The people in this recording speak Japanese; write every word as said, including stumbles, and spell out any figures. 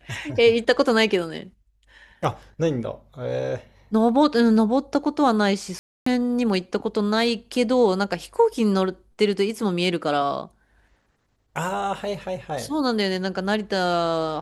え、行ったことないけどね。あ、ないんだ。え登、うん登ったことはないし、その辺にも行ったことないけど、なんか飛行機に乗ってるといつも見えるから、ああ、はいはいはい。そうなんだよね。なんか成田